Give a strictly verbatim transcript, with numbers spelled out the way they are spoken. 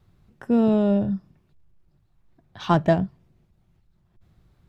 个好的。